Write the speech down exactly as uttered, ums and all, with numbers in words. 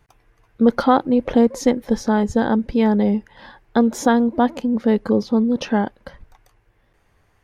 McCartney played synthesizer and piano, and sang backing vocals on the track.